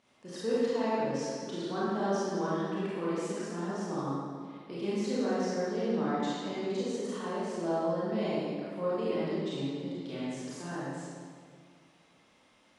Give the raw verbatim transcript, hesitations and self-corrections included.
The Swift Tigris, which is one thousand one hundred forty-six miles long, begins to rise early in March and reaches its highest level in May. Before the end of June, it again subsides.